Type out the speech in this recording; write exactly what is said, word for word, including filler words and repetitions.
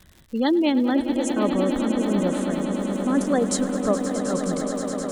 The young man lengthened his elbow upon the window frame. Montalais took the book and opened it.